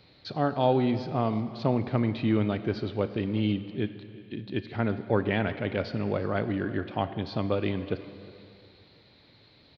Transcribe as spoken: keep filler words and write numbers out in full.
aren't always um, someone coming to you and like, this is what they need. It, it it's kind of organic, I guess, in a way, right? Where you're, you're talking to somebody and just